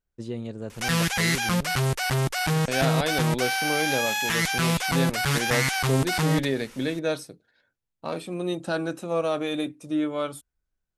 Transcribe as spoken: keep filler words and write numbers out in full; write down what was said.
Cengiz zaten. Ya aynen, ulaşım öyle bak, ulaşımı etkileyemez. Şöyle açık olduğu için yürüyerek bile gidersin. Abi şimdi bunun interneti var abi, elektriği var,